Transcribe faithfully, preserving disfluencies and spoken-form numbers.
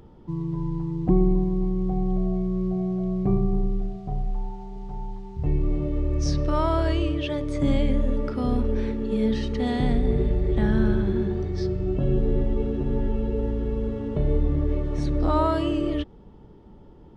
Spojrzę tylko jeszcze raz. Spojrzę.